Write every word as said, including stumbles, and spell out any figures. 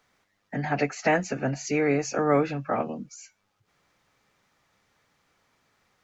and had extensive and serious erosion problems.